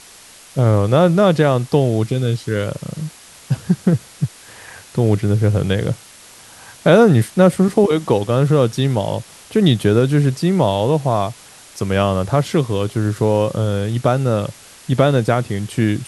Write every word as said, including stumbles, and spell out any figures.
嗯，那那这样动物真的是，动物真的是很那个。哎，那你那说说回狗，刚才说到金毛，就你觉得就是金毛的话怎么样呢？它适合就是说，呃，一般的一般的家庭去